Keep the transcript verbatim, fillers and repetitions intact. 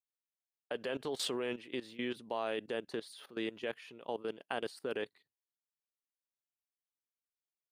A dental syringe is used by dentists for the injection of an anesthetic.